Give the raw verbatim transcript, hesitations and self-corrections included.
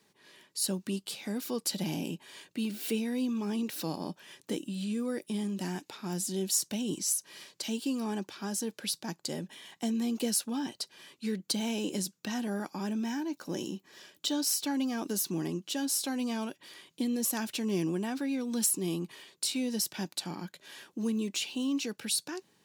So be careful today. Be very mindful that you are in that positive space, taking on a positive perspective. And then guess what? Your day is better automatically. Just starting out this morning, just starting out in this afternoon, whenever you're listening to this pep talk, when you change your perspective,